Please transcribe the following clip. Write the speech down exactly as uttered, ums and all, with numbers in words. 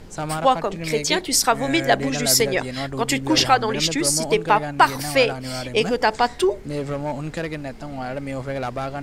Toi, comme chrétien, tu seras vomi de la bouche du Seigneur. Quand tu te coucheras dans l'ictus, si tu n'es pas parfait et que tu n'as pas tout,